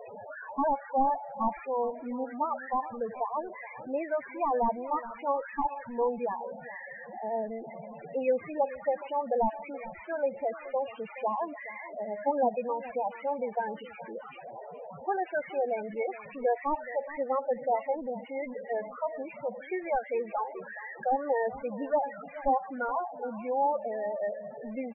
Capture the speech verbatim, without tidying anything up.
Questo ha innervata locale, mais aussi à la marche mondiale. Euh, et aussi l'expression de l'artiste sur les questions sociales euh, pour la démonstration des industries. Pour le sociolinguiste, le rap représente un terrain d'études euh, propice pour plusieurs raisons, comme euh, ses divers formats audio, euh,